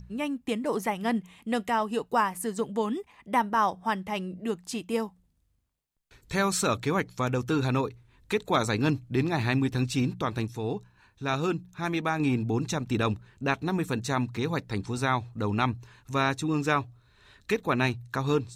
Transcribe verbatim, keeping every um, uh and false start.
nhanh tiến độ giải ngân, nâng cao hiệu quả sử dụng vốn, đảm bảo hoàn thành được chỉ tiêu. Theo Sở Kế hoạch và Đầu tư Hà Nội, kết quả giải ngân đến ngày hai mươi tháng chín toàn thành phố là hơn hai mươi ba nghìn bốn trăm tỷ đồng, đạt năm mươi phần trăm kế hoạch thành phố giao đầu năm và trung ương giao. Kết quả này cao hơn